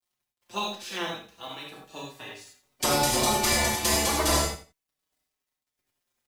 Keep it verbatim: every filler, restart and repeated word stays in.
PogChamp, I'll make a pog face.